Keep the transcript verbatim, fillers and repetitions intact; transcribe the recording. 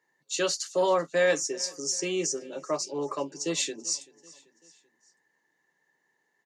just four appearances for the season across all competitions.